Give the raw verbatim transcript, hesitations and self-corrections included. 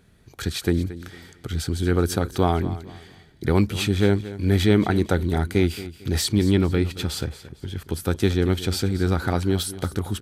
k přečtení, protože si myslím, že je velice aktuální, kde on píše, že nežijeme ani tak v nějakých nesmírně nových časech. Že v podstatě žijeme v časech, kde zacházíme tak trochu s